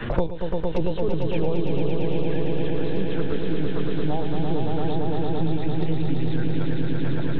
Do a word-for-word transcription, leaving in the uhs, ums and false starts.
Quote, this sort of joy interpreted from the small